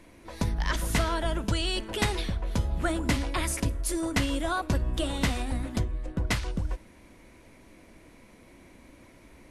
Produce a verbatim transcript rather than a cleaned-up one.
I thought I'd weaken when you asked me to meet up again.